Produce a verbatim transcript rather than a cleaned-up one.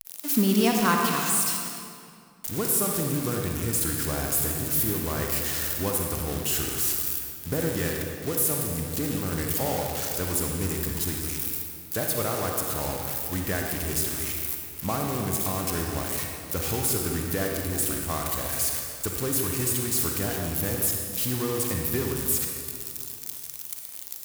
Media Podcast. What's something you learned in history class that you feel like wasn't the whole truth? Better yet, what's something you didn't learn at all that was omitted completely? That's what I like to call redacted history. My name is Andre White, the host of the Redacted History Podcast, the place where history's forgotten events, heroes, and villains